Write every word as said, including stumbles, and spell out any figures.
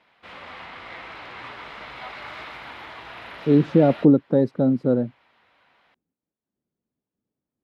Asia आपको लगता है इसका आंसर है?